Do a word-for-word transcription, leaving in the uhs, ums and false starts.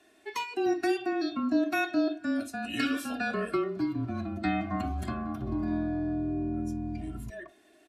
That's beautiful, man.